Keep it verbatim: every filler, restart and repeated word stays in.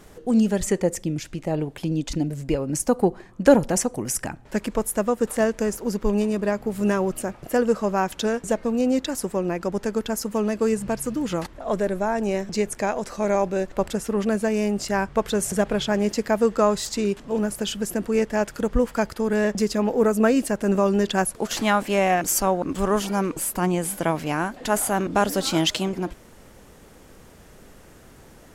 W Uniwersyteckim Szpitalu Klinicznym w Białymstoku Dorota Sokulska. Taki podstawowy cel to jest uzupełnienie braków w nauce. Cel wychowawczy, zapełnienie czasu wolnego, bo tego czasu wolnego jest bardzo dużo. Oderwanie dziecka od choroby poprzez różne zajęcia, poprzez zapraszanie ciekawych gości. U nas też występuje teatr Kroplówka, który dzieciom urozmaica ten wolny czas. Uczniowie są w różnym stanie zdrowia, czasem bardzo ciężkim.